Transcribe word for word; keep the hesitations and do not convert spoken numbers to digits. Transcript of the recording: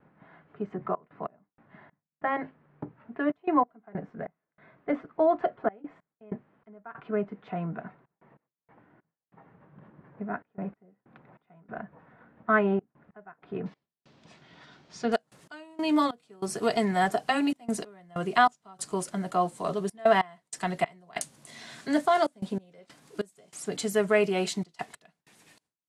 piece of gold foil. Then there are two more components to this. This all took place in an evacuated chamber. Evacuated chamber, that is a vacuum. So the only molecules that were in there, the only things that were in there were the alpha particles and the gold foil. There was no air to kind of get in the way. And the final thing he needed was this, which is a radiation detector.